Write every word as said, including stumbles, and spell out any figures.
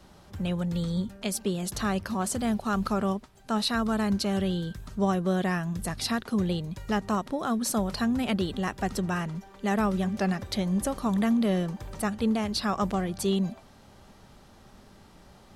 ในวันนี้ เอส บี เอส ไทยขอแสดงความเคารพต่อชาววารันเจรีวอยเวอรังจากชาติคูลินและต่อผู้อาวุโสทั้งในอดีตและปัจจุบันและเรายังตระหนักถึงเจ้าของดั้งเดิมจากดินแดนชาวอบอริจิน